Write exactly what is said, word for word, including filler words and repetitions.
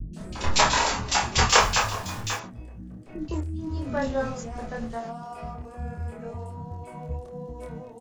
Извини, пожалуйста, тогда.